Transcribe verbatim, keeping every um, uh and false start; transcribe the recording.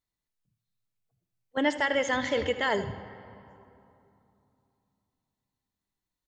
Buenas tardes, Ángel, ¿qué tal?